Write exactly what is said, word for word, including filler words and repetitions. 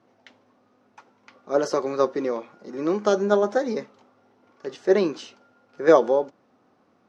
Olha só como tá o pneu, ó. Ele não tá dentro da lataria. Tá diferente. Quer ver, ó? Vou